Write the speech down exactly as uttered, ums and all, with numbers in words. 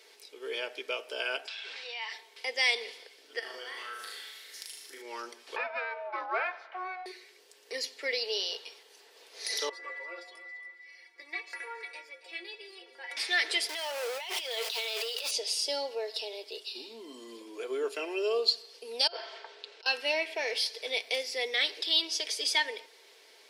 So very happy about that. Yeah, and then the last... Pretty worn. And then the last one is pretty neat. Tell us about the last one. The next one is a Kennedy, but it's not just no regular Kennedy, it's a silver Kennedy. Ooh, have we ever found one of those? Nope. Our very first, and it is a nineteen sixty-seven.